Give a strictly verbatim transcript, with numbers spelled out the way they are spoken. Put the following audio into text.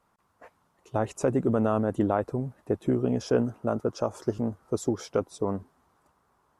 Gleichzeitig übernahm er die Leitung der thüringischen landwirtschaftlichen Versuchsstation.